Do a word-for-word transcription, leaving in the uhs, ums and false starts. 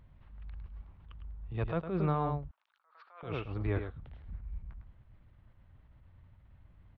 Я так и знал. Как скажешь, Сбер.